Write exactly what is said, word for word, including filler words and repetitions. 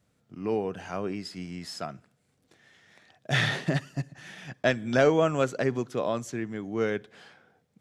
Lord, how is he his son? And no one was able to answer him a word.